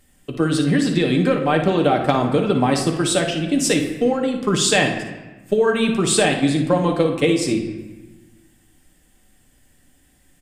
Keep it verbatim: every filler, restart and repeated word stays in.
Slippers, and here's the deal. You can go to my pillow dot com, go to the My Slippers section. You can save forty percent, forty percent using promo code Casey.